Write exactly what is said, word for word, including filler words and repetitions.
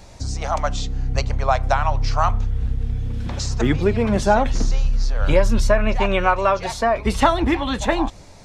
To see how much they can be like Donald Trump. Are you bleeping this out? Caesar. He hasn't said anything you're not allowed to say. He's telling people to change.